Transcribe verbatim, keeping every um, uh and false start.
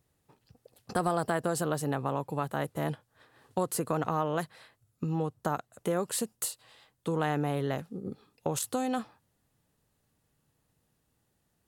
tavalla tai toisella sinne valokuvataiteen otsikon alle, mutta teokset tulee meille ostoina.